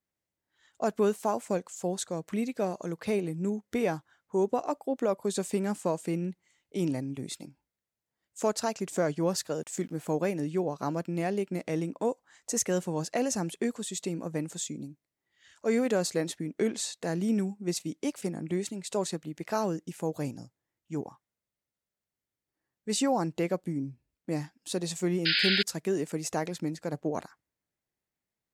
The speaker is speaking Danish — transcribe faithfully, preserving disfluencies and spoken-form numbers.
Og at både fagfolk, forskere, politikere og lokale nu beder, håber og grubler og krydser fingre for at finde en eller anden løsning. Fortrækkeligt før jordskredet fyldt med forurenet jord rammer den nærliggende Alling Å til skade for vores allesammens økosystem og vandforsyning. Og i øvrigt også landsbyen Øls, der lige nu, hvis vi ikke finder en løsning, står til at blive begravet i forurenet jord. Hvis jorden dækker byen, ja, så er det selvfølgelig en kæmpe tragedie for de stakkels mennesker, der bor der.